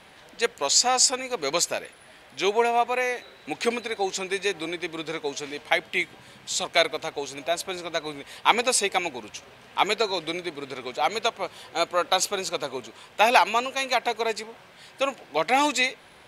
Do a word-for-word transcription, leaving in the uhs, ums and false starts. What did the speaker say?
जे प्रशासनिक व्यवस्था रे जो भाई भाव में मुख्यमंत्री कहते जे दुर्नीति विरुद्ध कहते फाइव टी सरकार कथा कहते ट्रांसपेरेंसी कथा कहते आम तो से कम करुचु आम तो दुर्नीति विरुद्ध कहूँ आम तो ट्रांसपेरेंसी कथा कहूँ ताहले आम कहीं अटक कर तेणु घटना हूँ